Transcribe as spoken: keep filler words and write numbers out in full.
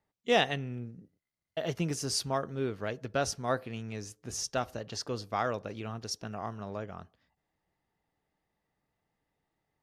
Yeah, and I I think it's a smart move, right? The best marketing is the stuff that just goes viral that you don't have to spend an arm and a leg on.